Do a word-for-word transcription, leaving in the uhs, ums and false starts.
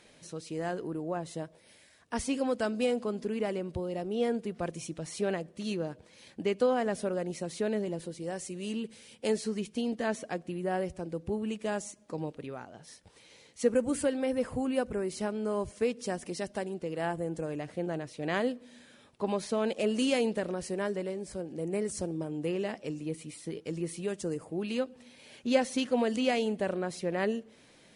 sociedad uruguaya, así como también contribuir al empoderamiento y participación activa de todas las organizaciones de la sociedad civil en sus distintas actividades, tanto públicas como privadas. Se propuso el mes de julio aprovechando fechas que ya están integradas dentro de la agenda nacional, como son el Día Internacional de Nelson, de Nelson Mandela, el, dieciocho de julio, y así como el Día Internacional